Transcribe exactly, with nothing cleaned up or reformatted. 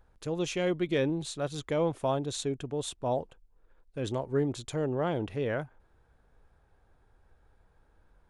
Till the show begins, let us go and find a suitable spot. There's not room to turn round here."